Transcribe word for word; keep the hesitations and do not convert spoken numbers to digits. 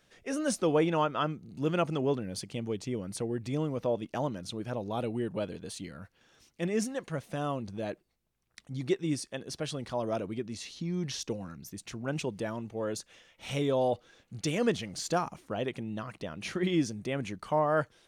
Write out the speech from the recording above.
Isn't this the way, you know, I'm I'm living up in the wilderness at Camp Waitiu, and so we're dealing with all the elements, and we've had a lot of weird weather this year. And isn't it profound that you get these, and especially in Colorado, we get these huge storms, these torrential downpours, hail, damaging stuff, right? It can knock down trees and damage your car.